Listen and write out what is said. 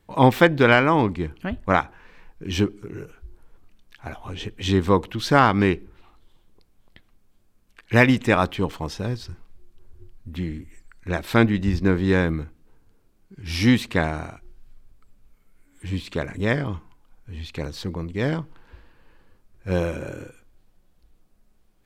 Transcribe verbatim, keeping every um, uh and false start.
en fait, de la langue. Oui. Voilà. Je, alors, j'évoque tout ça, mais la littérature française, du la fin du dix-neuvième jusqu'à, jusqu'à la guerre, jusqu'à la Seconde Guerre, euh,